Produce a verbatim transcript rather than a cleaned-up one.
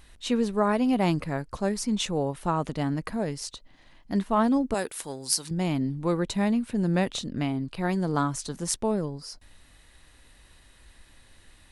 She was riding at anchor close inshore farther down the coast, and final boatfuls of men were returning from the merchantman carrying the last of the spoils.